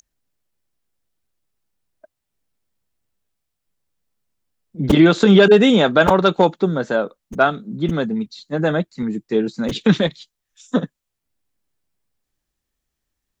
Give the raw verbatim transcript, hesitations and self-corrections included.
Giriyorsun ya dedin ya, ben orada koptum mesela. Ben girmedim hiç. Ne demek ki müzik teorisine girmek?